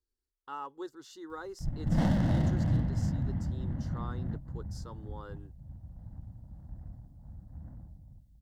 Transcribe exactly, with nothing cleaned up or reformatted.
Uh, with Rashee Rice, it's interesting to see the team trying to put someone